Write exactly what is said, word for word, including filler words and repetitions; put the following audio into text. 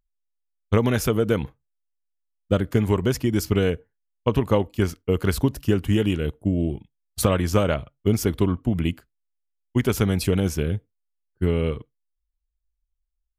Rămâne să vedem. Dar când vorbesc ei despre faptul că au crescut cheltuielile cu salarizarea în sectorul public, uită să menționeze că